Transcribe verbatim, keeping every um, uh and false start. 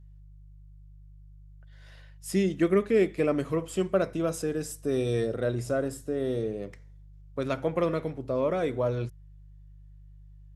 Sí, yo creo que, que la mejor opción para ti va a ser este, realizar este, pues la compra de una computadora, igual